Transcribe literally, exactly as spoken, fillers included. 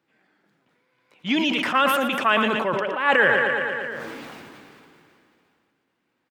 You need to constantly be climbing the corporate ladder.